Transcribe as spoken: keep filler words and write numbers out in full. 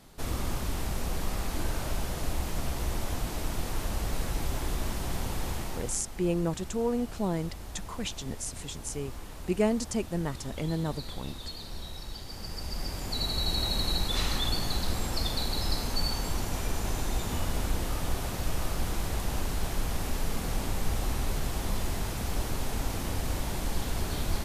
Chris, being not at all inclined to question its sufficiency, began to take the matter in another point.